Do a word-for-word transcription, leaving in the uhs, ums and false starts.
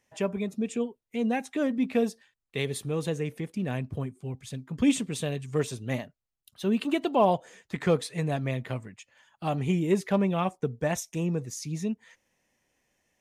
matchup against Mitchell, and that's good because Davis Mills has a fifty-nine point four percent completion percentage versus man. So he can get the ball to Cooks in that man coverage. Um, he is coming off the best game of the season